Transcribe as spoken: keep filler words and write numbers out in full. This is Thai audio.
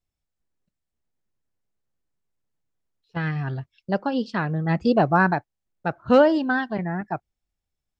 ใช่ค่ะแล้วแล้วก็อีกฉากหนึ่งนะที่แบบว่าแบบแบบเฮ้ยมากเลยนะกับ